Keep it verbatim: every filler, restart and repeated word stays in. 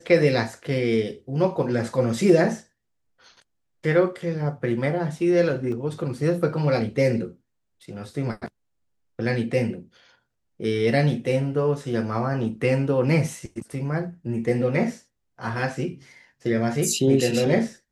que de las que uno con las conocidas, creo que la primera así de los videojuegos conocidos fue como la Nintendo, si no estoy mal, fue la Nintendo. Eh, era Nintendo, se llamaba Nintendo N E S, si no estoy mal, Nintendo N E S, ajá, sí, se llama así, Sí, sí, Nintendo sí. N E S.